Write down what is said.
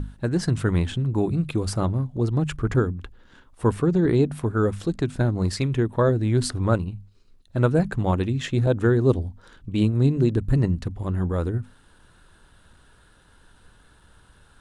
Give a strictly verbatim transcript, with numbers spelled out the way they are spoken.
At this information, Go-Inkyo-sama was much perturbed, for further aid for her afflicted family seemed to require the use of money, and of that commodity she had very little, being mainly dependent upon her brother.